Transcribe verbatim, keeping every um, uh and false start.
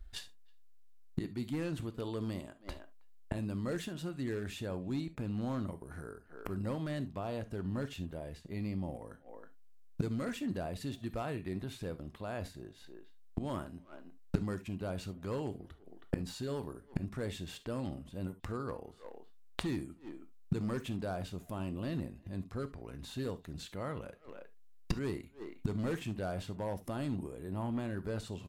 It begins with a lament. And the merchants of the earth shall weep and mourn over her, for no man buyeth their merchandise any more. The merchandise is divided into seven classes. One, the merchandise of gold and silver and precious stones and of pearls. Two, the merchandise of fine linen and purple and silk and scarlet. Three, the merchandise of all fine wood and all manner of vessels